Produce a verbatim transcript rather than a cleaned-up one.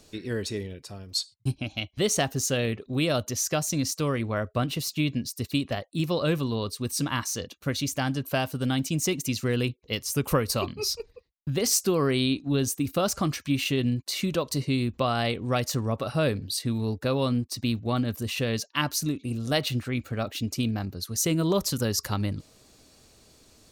irritating at times. This episode, we are discussing a story where a bunch of students defeat their evil overlords with some acid. Pretty standard fare for the nineteen sixties, really. It's the Crotons. This story was the first contribution to Doctor Who by writer Robert Holmes, who will go on to be one of the show's absolutely legendary production team members. We're seeing a lot of those come in.